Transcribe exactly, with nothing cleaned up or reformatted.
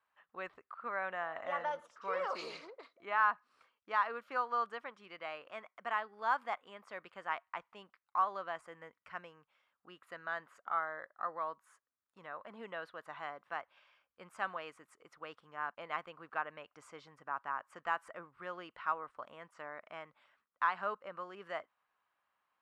with Corona and yeah, that's quarantine. True. yeah. Yeah, it would feel a little different to you today. And but I love that answer because I, I think all of us in the coming weeks and months are our worlds, you know, and who knows what's ahead, but in some ways it's it's waking up, and I think we've got to make decisions about that. So that's a really powerful answer, and I hope and believe that